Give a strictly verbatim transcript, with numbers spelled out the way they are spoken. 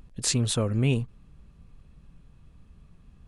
It seems so to me.